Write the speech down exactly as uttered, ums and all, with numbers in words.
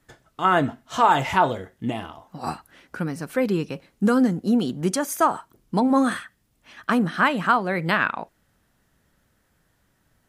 I'm high haller now. 어, 그러면서 프레디에게 너는 이미 늦었어. 멍멍아. I'm high haller now.